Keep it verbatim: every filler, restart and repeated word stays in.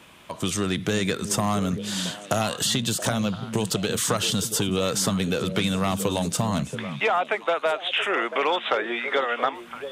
was really big at the time, and uh, she just kind of brought a bit of freshness to uh, something that has been around for a long time. Yeah, I think that that's true, but also you, you got to remember